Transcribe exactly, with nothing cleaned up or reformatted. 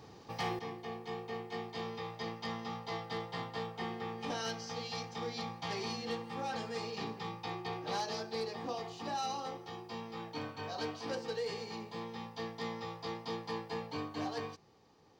Can't see three feet in front of me, and I don't need a cold shower. Electricity.